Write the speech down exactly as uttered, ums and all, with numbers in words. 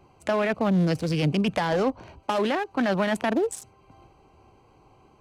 Hasta ahora con nuestro siguiente invitado. Paula, con las buenas tardes.